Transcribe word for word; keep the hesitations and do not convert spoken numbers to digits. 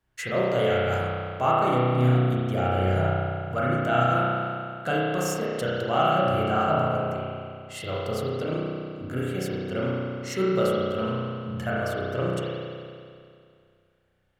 श्रौतयागः, पाकयज्ञः इत्यादयः वर्णिताः कल्पस्य चत्वारः भेदाः भवन्ति: श्रौतसूत्रं, गृह्यसूत्रं, शुल्बसूत्रं, धर्मसूत्रं च।